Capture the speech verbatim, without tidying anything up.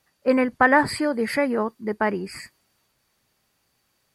En el Palacio de Chaillot de París.